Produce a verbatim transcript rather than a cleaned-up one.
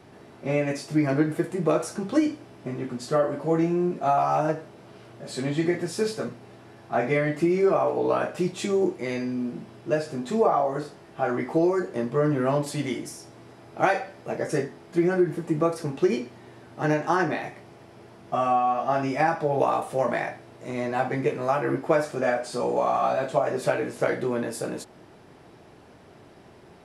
and it's three hundred fifty bucks complete, and you can start recording uh, as soon as you get the system. I guarantee you I will uh, teach you in less than two hours how to record and burn your own C Ds. Alright, like I said, three hundred fifty bucks complete on an iMac, uh, on the Apple uh, format, and I've been getting a lot of requests for that, so uh, that's why I decided to start doing this on this.